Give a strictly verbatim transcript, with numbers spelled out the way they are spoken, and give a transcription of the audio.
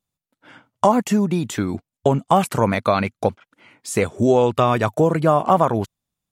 R two D two on astromekaanikko. Se huoltaa ja korjaa avaruus.